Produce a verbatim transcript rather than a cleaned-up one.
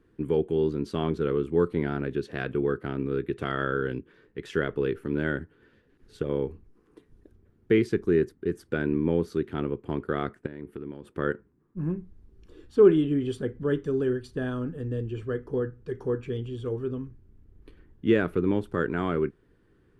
vocals and songs that I was working on, I just had to work on the guitar and extrapolate from there. So basically it's it's been mostly kind of a punk rock thing for the most part. Mm-hmm. So what do you do? You just like write the lyrics down and then just write chord the chord changes over them? Yeah, for the most part now I would